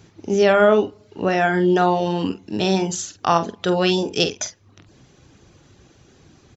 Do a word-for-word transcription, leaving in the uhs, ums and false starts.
There were no means of doing it.